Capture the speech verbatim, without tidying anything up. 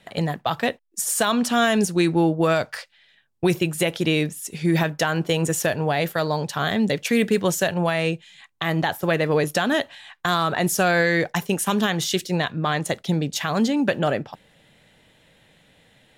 in that bucket. Sometimes we will work with executives who have done things a certain way for a long time. They've treated people a certain way and that's the way they've always done it. Um, and so I think sometimes shifting that mindset can be challenging, but not impossible.